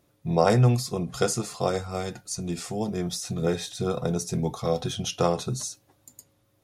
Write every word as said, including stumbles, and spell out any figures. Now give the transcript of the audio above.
Meinungs- und Pressefreiheit sind die vornehmsten Rechte eines demokratischen Staates.